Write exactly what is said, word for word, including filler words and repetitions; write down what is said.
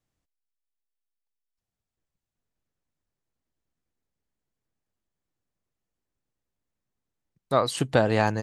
Ha, süper yani.